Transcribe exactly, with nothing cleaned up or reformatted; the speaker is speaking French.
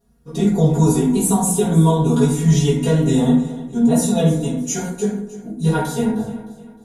est composée essentiellement de réfugiés chaldéens de nationalité turque ou irakienne.